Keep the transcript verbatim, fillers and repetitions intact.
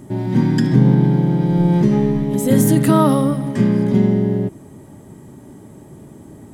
Is this the cause?